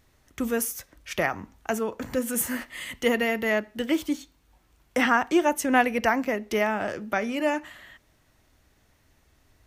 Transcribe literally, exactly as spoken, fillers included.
du wirst sterben. Also das ist der, der, der richtig ja, irrationale Gedanke, der bei jeder